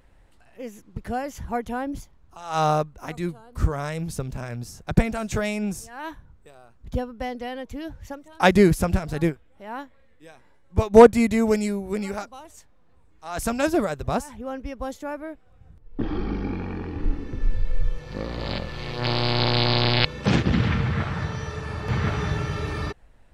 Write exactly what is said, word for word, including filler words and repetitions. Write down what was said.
Is because hard times? Uh, I do times? crime sometimes. I paint on trains. Yeah? Yeah. Do you have a bandana too sometimes? I do. Sometimes yeah. I do. Yeah? Yeah. But what do you do when you when you, you have the bus? Uh, sometimes I ride the bus. Yeah, you want to be a bus driver?